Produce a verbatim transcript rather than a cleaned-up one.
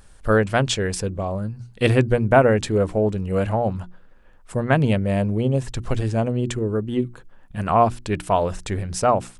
"Peradventure," said Balin, "it had been better to have holden you at home. For many a man weeneth to put his enemy to a rebuke, and oft it falleth to himself.